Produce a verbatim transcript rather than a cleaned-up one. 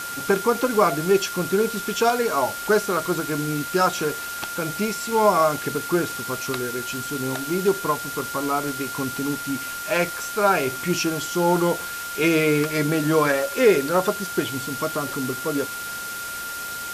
Per quanto riguarda invece i contenuti speciali, oh, questa è la cosa che mi piace tantissimo, anche per questo faccio le recensioni in un video, proprio per parlare dei contenuti extra, e più ce ne sono e, e meglio è. E nella fattispecie mi sono fatto anche un bel po' di